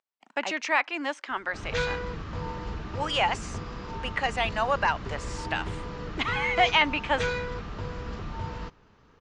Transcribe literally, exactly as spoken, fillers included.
But I... you're tracking this conversation. Well, yes, because I know about this stuff. And because